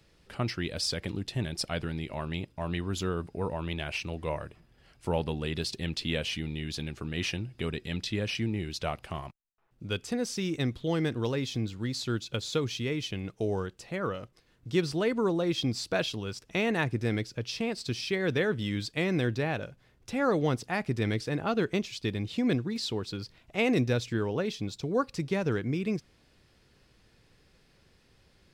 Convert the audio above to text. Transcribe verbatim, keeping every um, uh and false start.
country as second lieutenants either in the Army, Army Reserve, or Army National Guard. For all the latest M T S U news and information, go to M T S U news dot com. The Tennessee Employment Relations Research Association, or TARA, gives labor relations specialists and academics a chance to share their views and their data. TARA wants academics and others interested in human resources and industrial relations to work together at meetings